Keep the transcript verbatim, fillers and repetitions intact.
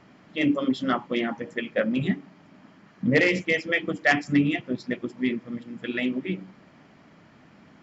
की इन्फॉर्मेशन आपको यहाँ पे फिल करनी है। मेरे इस केस में कुछ टैक्स नहीं है तो इसलिए कुछ भी इन्फॉर्मेशन फिल नहीं होगी।